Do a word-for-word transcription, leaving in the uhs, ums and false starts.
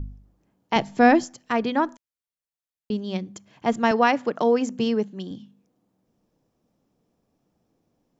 At first I did not think it convenient, as my wife would always be with me.